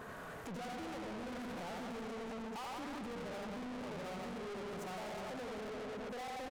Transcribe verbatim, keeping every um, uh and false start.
तजारती के बंदे में खराब आपको जो बरामदी और बरामदी सारा